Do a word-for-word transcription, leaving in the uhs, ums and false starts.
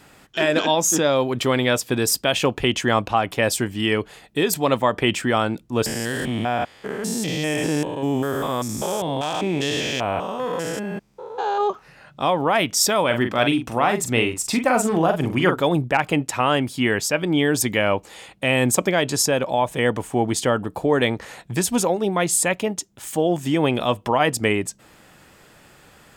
And also joining us for this special Patreon podcast review is one of our Patreon listeners. All right, so everybody, Bridesmaids, two thousand eleven, we are going back in time here, seven years ago, and something I just said off air before we started recording, this was only my second full viewing of Bridesmaids.